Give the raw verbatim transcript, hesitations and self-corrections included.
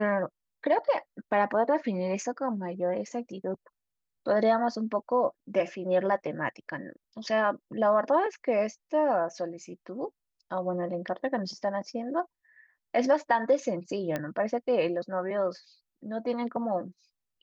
Claro, creo que para poder definir eso con mayor exactitud, podríamos un poco definir la temática, ¿no? O sea, la verdad es que esta solicitud, o bueno, el encargo que nos están haciendo, es bastante sencillo, ¿no? Parece que los novios no tienen como